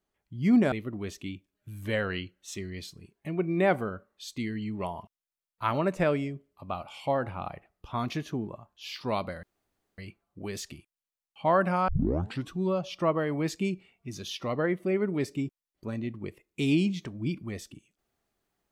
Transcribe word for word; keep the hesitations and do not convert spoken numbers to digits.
You know flavored whiskey very seriously and would never steer you wrong. I want to tell you about Hardhide Ponchatoula Strawberry Whiskey. Hardhide Ponchatoula Strawberry Whiskey is a strawberry flavored whiskey blended with aged wheat whiskey.